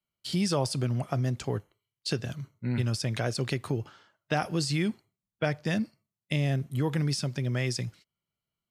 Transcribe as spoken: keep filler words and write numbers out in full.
he's also been a mentor to them, mm. you know, saying, guys, okay, cool. That was you back then, and you're going to be something amazing.